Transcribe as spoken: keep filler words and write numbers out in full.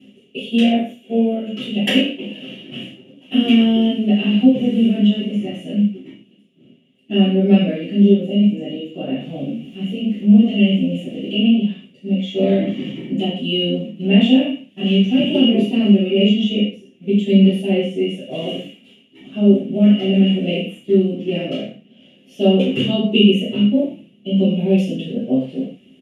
here for today, and I hope that you've enjoyed this lesson. And remember, you can do it with anything that you've got at home. I think more than anything is at the beginning, you have to make sure that you measure and you try to understand the relationships between the sizes of how one element relates to the other. So how big is the apple in comparison to the bottle?